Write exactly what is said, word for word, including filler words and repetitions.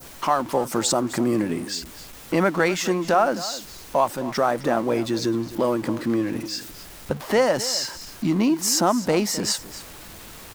harmful for some communities. Immigration does often drive down wages in low-income communities. But this, you need some basis